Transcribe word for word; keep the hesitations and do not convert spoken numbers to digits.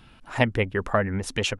I beg your pardon, Miss Bishop.